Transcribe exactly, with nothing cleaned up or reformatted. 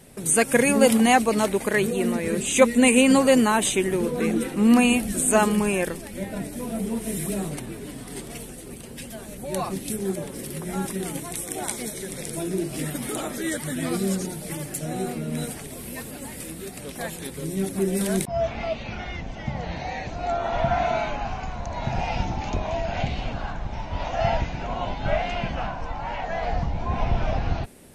Закрили небо над Україною, щоб не гинули наші люди. Ми за мир.